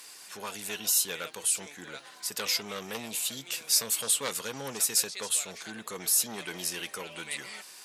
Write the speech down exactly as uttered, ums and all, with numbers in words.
pour arriver ici à la Portioncule. C'est un chemin magnifique. Saint François a vraiment laissé cette Portioncule comme signe de miséricorde de Dieu.